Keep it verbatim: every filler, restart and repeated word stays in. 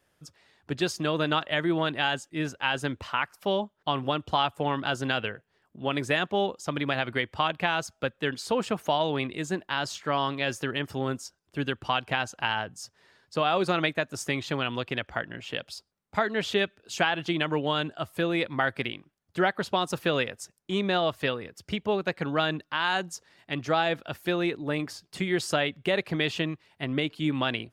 But just know that not everyone as is as impactful on one platform as another. One example, somebody might have a great podcast, but their social following isn't as strong as their influence through their podcast ads. So I always want to make that distinction when I'm looking at partnerships. Partnership strategy number one, affiliate marketing. Direct response affiliates, email affiliates, people that can run ads and drive affiliate links to your site, get a commission, and make you money.